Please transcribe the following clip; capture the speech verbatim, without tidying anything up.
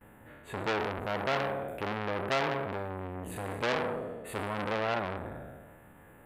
se puede constatar que en un local del sector se encontraba